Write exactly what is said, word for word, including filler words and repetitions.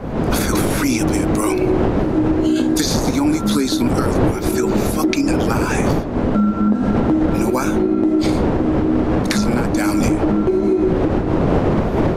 I feel free up here, bro. This is the only place on earth where I feel fucking alive. You know why? Because I'm not down there.